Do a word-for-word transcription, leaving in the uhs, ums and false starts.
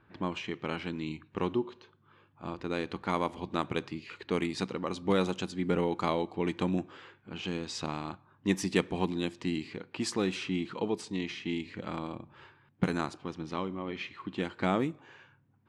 tmavšie pražený produkt. Teda je to káva vhodná pre tých, ktorí sa treba boja začať s výberovou kávou kvôli tomu, že sa necítia pohodlne v tých kyslejších, ovocnejších, pre nás povedzme zaujímavejších chutiach kávy.